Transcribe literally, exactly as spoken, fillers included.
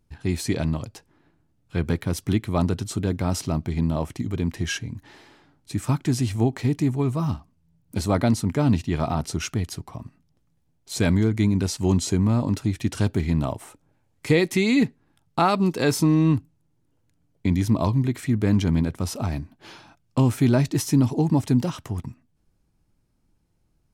rief sie erneut. Rebekkas Blick wanderte zu der Gaslampe hinauf, die über dem Tisch hing. Sie fragte sich, wo Katie wohl war. Es war ganz und gar nicht ihre Art, zu spät zu kommen. Samuel ging in das Wohnzimmer und rief die Treppe hinauf. »Katie, Abendessen!« In diesem Augenblick fiel Benjamin etwas ein. »Oh, vielleicht ist sie noch oben auf dem Dachboden.«